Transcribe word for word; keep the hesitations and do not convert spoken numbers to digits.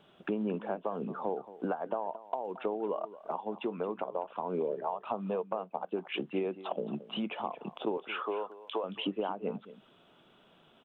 边境开放以后来到澳洲了，然后就没有找到房源，然后他们没有办法就直接从机场坐车做完 P C R 检测，